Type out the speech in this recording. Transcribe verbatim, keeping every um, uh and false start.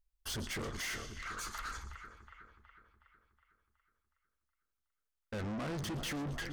church. A multitude